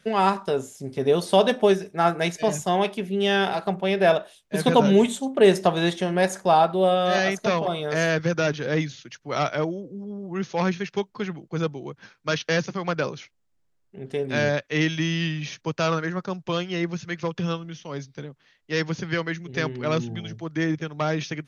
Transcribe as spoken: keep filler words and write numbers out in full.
com Arthas, entendeu? Só depois, na, na expansão, é. é que vinha a campanha dela. Por é isso que verdade. eu tô muito surpreso. Talvez eles tenham mesclado a, é, as então, campanhas. É verdade, é isso. Tipo, a, a, o, o Reforged fez pouca coisa, coisa boa. Mas essa foi uma delas. Entendi. É, eles botaram na mesma campanha e aí você meio que vai alternando missões, entendeu? E aí você vê ao mesmo tempo hum. ela subindo de poder e tendo mais